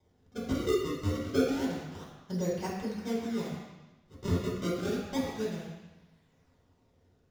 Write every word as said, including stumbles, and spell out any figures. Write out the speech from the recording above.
Under Captain Clavier.